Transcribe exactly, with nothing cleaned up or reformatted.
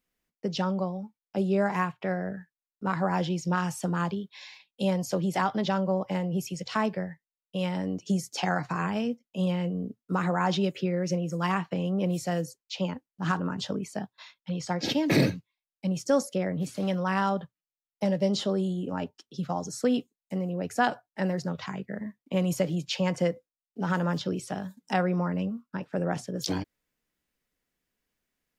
the jungle a year after Maharaji's Mahasamadhi. And so he's out in the jungle and he sees a tiger and he's terrified. And Maharaji appears and he's laughing and he says, chant the Hanuman Chalisa. And he starts chanting and he's still scared and he's singing loud. And eventually, like, he falls asleep and then he wakes up and there's no tiger. And he said he chanted the Hanuman Chalisa every morning, like for the rest of his life.